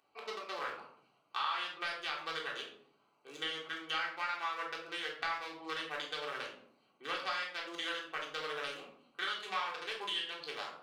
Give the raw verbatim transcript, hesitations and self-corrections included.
கொண்டு வரணும். ஆயிரத்தி தொள்ளாயிரத்தி ஐம்பதுகளில் யாழ்ப்பாண மாவட்டத்திலே எட்டாம் வகுப்பு வரை படித்தவர்களையும் விவசாய கல்லூரிகளில் படித்தவர்களையும் கிளர்ச்சி மாவட்டத்திலே குடியேற்றம் செய்தார்.